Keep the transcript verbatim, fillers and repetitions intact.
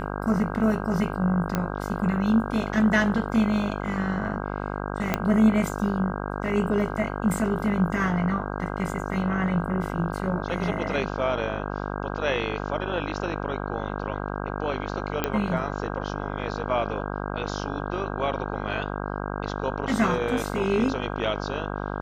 cose pro e cose contro. Sicuramente andandotene uh, cioè guadagneresti in, tra virgolette in salute mentale, no? Perché se stai male in quell'ufficio sai eh... cosa potrei fare? Potrei fare una lista dei pro e contro e poi, visto che ho le vacanze sì. il prossimo mese vado al sud, guardo com'è e scopro esatto, se sì. ufficio mi piace